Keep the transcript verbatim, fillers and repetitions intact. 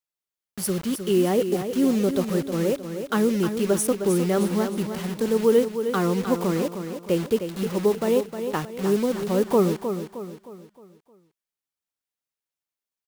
যদি A I অতি উন্নত হৈ পৰে আৰু নেতিবাচক পৰিণাম হোৱা সিদ্ধান্ত ল'বলৈ আৰম্ভ কৰে, তেন্তে কি হ'ব পাৰে তাক লৈ মই ভয় কৰোঁ।